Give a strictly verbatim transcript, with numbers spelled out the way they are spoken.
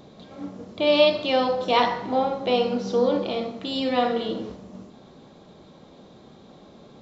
Tay Teow Kiat Wong Peng Soon and P Ramlee